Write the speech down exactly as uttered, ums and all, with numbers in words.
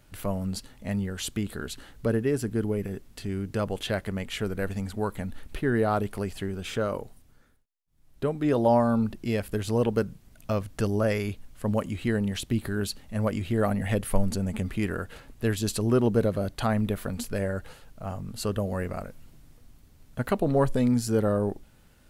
phones and your speakers, but it is a good way to, to double check and make sure that everything's working periodically through the show. Don't be alarmed if there's a little bit of delay from what you hear in your speakers and what you hear on your headphones in the computer. There's just a little bit of a time difference there, um, so don't worry about it. A couple more things that are